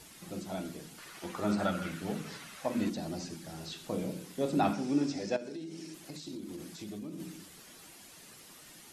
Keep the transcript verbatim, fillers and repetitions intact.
어떤 사람들, 뭐 그런 사람들도 포함되지 않았을까 싶어요. 여튼 앞부분은 제자들이 핵심이고 지금은